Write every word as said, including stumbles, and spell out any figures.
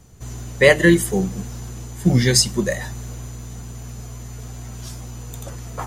Pedra e fogo, fuja se puder.